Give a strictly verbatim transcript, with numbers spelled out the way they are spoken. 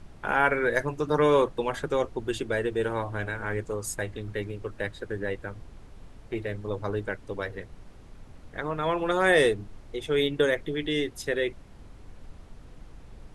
আর এখন তো ধরো তোমার সাথে আর খুব বেশি বাইরে বের হওয়া হয় না, আগে তো সাইক্লিং টাইক্লিং করতে একসাথে যাইতাম, ফ্রি টাইম গুলো ভালোই কাটতো বাইরে। এখন আমার মনে হয় এইসব ইনডোর অ্যাক্টিভিটি ছেড়ে